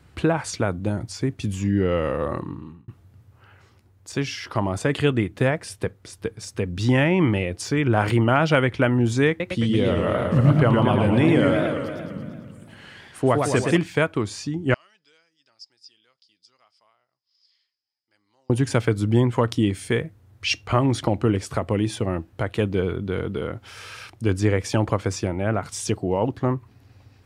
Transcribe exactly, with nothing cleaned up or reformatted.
place là-dedans, tu sais, puis du... Euh, tu sais, je commençais à écrire des textes, c'était, c'était, c'était bien, mais tu sais, l'arrimage avec la musique, puis euh, à un moment donné, il euh, faut, faut accepter le fait aussi. Il y a un deuil dans ce métier-là qui est dur à faire, mais mon Dieu que ça fait du bien une fois qu'il est fait. Puis je pense qu'on peut l'extrapoler sur un paquet de, de, de, de directions professionnelles, artistiques ou autres, là.